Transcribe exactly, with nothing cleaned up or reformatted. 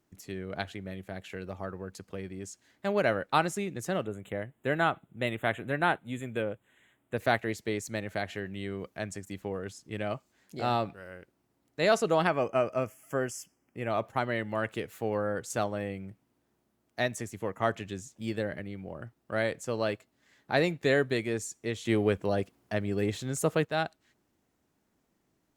to actually manufacture the hardware to play these. And whatever. Honestly, Nintendo doesn't care. They're not manufacturing. They're not using the the factory space to manufacture new N sixty-fours, you know? Yeah. Um, right. They also don't have a, a, a first, you know, a primary market for selling N sixty-four cartridges either anymore, right? So, like, I think their biggest issue with, like, emulation and stuff like that